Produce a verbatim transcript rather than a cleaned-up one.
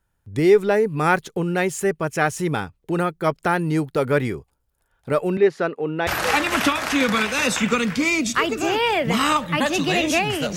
देवलाई मार्च उन्नाइस सय पचासीमा पुनः कप्तान नियुक्त गरियो र उनले सन् उन्नाइस